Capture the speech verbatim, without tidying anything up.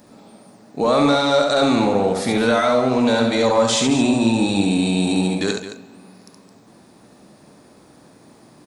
وما أمر فرعون برشيد